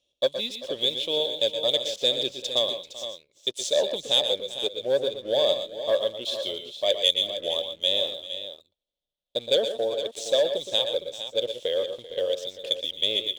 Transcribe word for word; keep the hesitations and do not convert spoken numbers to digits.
Of these provincial and unextended tongues, it seldom happens that more than one are understood by any one man, and therefore it seldom happens that a fair comparison can be made.